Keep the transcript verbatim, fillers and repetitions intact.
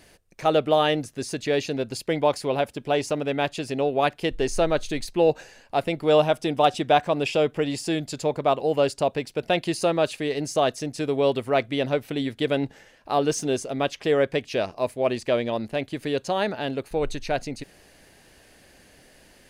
colourblind, the situation that the Springboks will have to play some of their matches in all white kit. There's so much to explore. I think we'll have to invite you back on the show pretty soon to talk about all those topics. But thank you so much for your insights into the world of rugby, and hopefully you've given our listeners a much clearer picture of what is going on. Thank you for your time, and look forward to chatting to you.